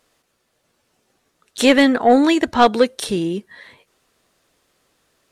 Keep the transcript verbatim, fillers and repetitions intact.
Given only the public key,